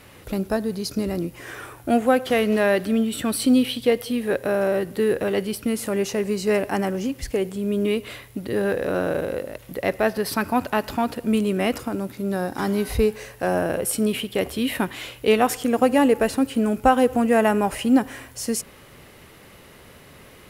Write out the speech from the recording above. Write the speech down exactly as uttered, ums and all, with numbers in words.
plaignent pas de dyspnée la nuit. On voit qu'il y a une diminution significative euh, de euh, la dyspnée sur l'échelle visuelle analogique, puisqu'elle est diminuée, de, euh, elle passe de cinquante à trente millimètres, donc une, un effet euh, significatif. Et lorsqu'il regarde les patients qui n'ont pas répondu à la morphine, ceci